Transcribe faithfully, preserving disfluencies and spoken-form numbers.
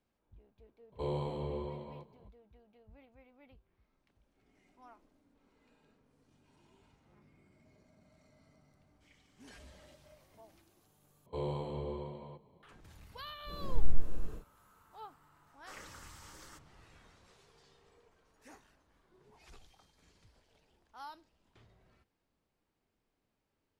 Do do do do do do do do do ready ready ready. Hold on. Whoa! Whoa! Oh, what? Um.